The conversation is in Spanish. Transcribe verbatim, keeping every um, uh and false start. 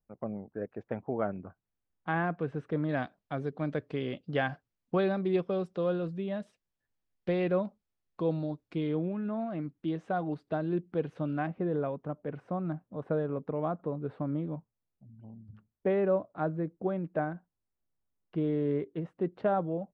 con, de que estén jugando. Ah, pues es que mira, haz de cuenta que ya juegan videojuegos todos los días, pero como que uno empieza a gustarle el personaje de la otra persona, o sea, del otro vato, de su amigo. Ujú. Pero haz de cuenta que este chavo